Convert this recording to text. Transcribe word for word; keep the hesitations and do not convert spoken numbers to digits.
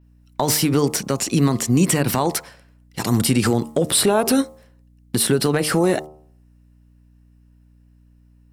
Als je wilt dat iemand niet hervalt, ja, dan moet je die gewoon opsluiten, de sleutel weggooien